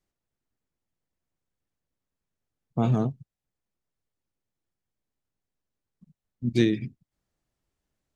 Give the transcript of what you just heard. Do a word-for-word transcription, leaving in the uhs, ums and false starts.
हाँ हाँ। जी।